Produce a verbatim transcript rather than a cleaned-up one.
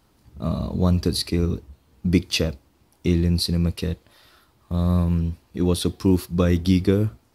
uh, One Third Scale Big Chap Alien Cinema Cat. Um, it was approved by Giga